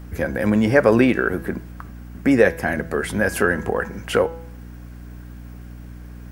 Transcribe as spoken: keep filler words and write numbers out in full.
And when you have a leader who can be that kind of person, that's very important. So